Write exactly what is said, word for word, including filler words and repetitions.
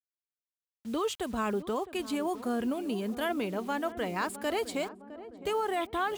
દુષ્ટ ભાડૂતો કે જેઓ ઘરનું નિયંત્રણ મેળવવાનો પ્રયાસ કરે છે, તેઓ રહેઠાણ